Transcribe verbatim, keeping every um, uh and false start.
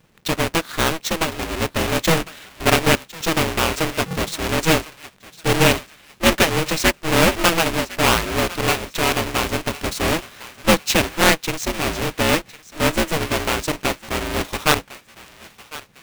cho công tác khám chữa bệnh của người tế nói chung và đặc biệt cho đồng bào dân tộc thiểu số nói riêng. Tuy nhiên, bên cạnh những chính sách mới mang lại hiệu quả nhiều thuận lợi cho đồng bào dân tộc thiểu số, việc triển khai chính sách bảo hiểm y tế với dân dân đồng bào dân tộc còn nhiều khó khăn.